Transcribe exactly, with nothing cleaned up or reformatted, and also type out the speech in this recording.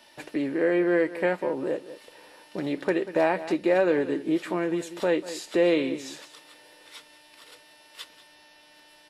have to be very, very careful that when you put it back together, that each one of these plates stays